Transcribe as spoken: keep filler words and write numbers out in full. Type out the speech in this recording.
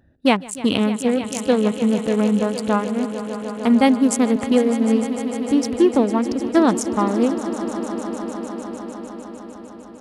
Yes, he answered, still looking at the rainbow's daughter. And then he said appealingly, "These people want to kill us, Polly."